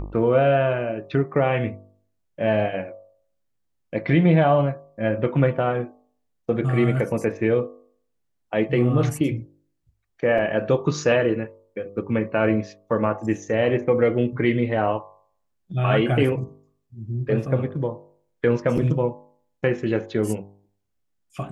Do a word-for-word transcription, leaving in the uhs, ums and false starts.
tô é True Crime. É, é crime real, né? É documentário sobre crime que Ah, aconteceu. Aí tem umas nossa. que, que é, é docu-série, né? Que é documentário em formato de série sobre algum crime real. Ah, Aí cara, tem, um- uhum, tem pode uns que é falar. muito bom. Tem uns que é muito Sim. bom. Não sei se você já assistiu algum.